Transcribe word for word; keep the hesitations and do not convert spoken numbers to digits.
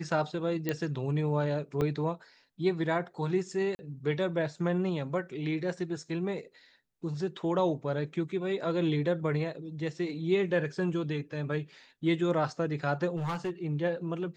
हिसाब से भाई जैसे धोनी हुआ या रोहित हुआ, ये विराट कोहली से बेटर बैट्समैन नहीं है, बट लीडरशिप स्किल में उनसे थोड़ा ऊपर है। क्योंकि भाई अगर लीडर बढ़िया, जैसे ये डायरेक्शन जो देखते हैं भाई, ये जो रास्ता दिखाते हैं, वहां से इंडिया मतलब